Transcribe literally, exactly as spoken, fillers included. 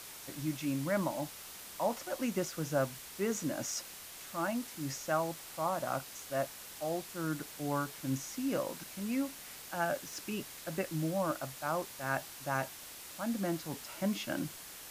Eugene Rimmel. Ultimately, this was a business trying to sell products that altered or concealed. Can you uh, speak a bit more about that that fundamental tension?